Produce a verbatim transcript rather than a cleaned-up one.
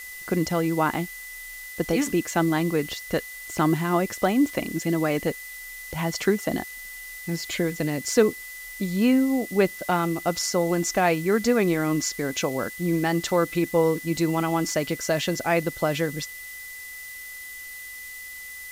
Couldn't tell you why. But they yeah. speak some language that somehow explains things in a way that has truth in it. Has truth in it. So you, with um, Of Soul and Sky, you're doing your own spiritual work. You mentor people. You do one-on-one psychic sessions. I had the pleasure of